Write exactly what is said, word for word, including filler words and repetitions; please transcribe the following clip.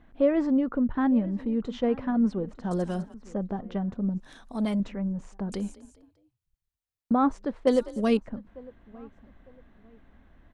"Here is a new companion for you to shake hands with, Tulliver," said that gentleman on entering the study. "Master Philip Wakem."